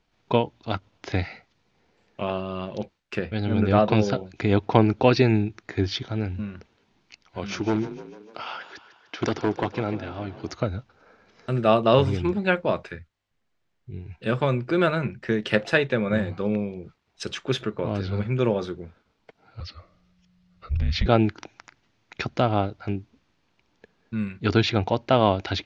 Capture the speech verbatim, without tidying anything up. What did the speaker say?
것 같아. 아, 오케이. 왜냐면 근데 에어컨 사, 나도 그 에어컨 꺼진 그 시간은 음, 어, 음. 죽음. 아, 둘 다 더울 것 같긴 한데 아 이거 어떡하냐? 근데 나 나도 모르겠네. 선풍기 할 것 같아. 음, 에어컨 끄면은 그 갭 차이 때문에 어, 너무 진짜 죽고 싶을 것 같아. 너무 맞아, 힘들어가지고. 맞아. 한 네 시간 켰다가 한 음, 여덟 시간 껐다가 다시